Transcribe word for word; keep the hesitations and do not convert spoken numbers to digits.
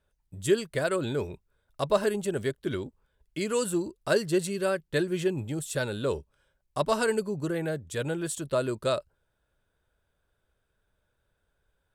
జిల్ కారోల్ను అపహరించిన వ్యక్తులు ఈ రోజు అల్ జజీరా టెలివిజన్ న్యూస్ ఛానెల్లో అపహరణకు గురైన జర్నలిస్టు తాలూకా